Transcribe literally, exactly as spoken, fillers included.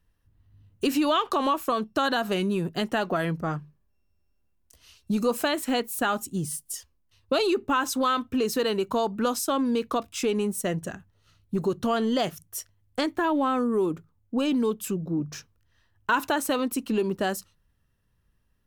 If you wan comot from third Avenue, enter Gwarinpa. You go first head southeast. When you pass one place wey dem dey call Blossom Makeup Training Center, you go turn left, enter one road wey no too good. After seventy kilometers,